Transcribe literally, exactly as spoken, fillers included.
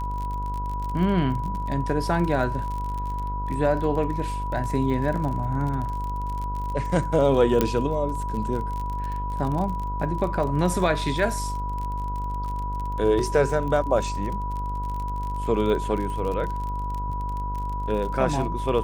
Hmm, enteresan geldi. Güzel de olabilir. Ben seni yenerim ama ha. Vay, yarışalım abi, sıkıntı yok. Tamam. Hadi bakalım. Nasıl başlayacağız? Ee, istersen ben başlayayım. Soru, soruyu sorarak. Ee, karşılıklı Tamam. soru